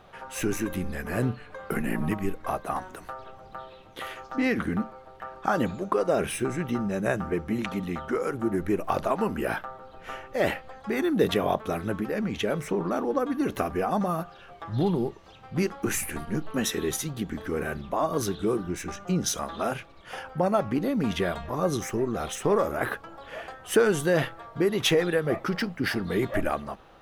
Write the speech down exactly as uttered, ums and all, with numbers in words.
sözü dinlenen önemli bir adamdım. Bir gün, hani bu kadar sözü dinlenen ve bilgili, görgülü bir adamım ya, eh benim de cevaplarını bilemeyeceğim sorular olabilir tabii ama bunu bir üstünlük meselesi gibi gören bazı görgüsüz insanlar bana bilemeyeceğim bazı sorular sorarak sözde beni çevreme küçük düşürmeyi planlamış.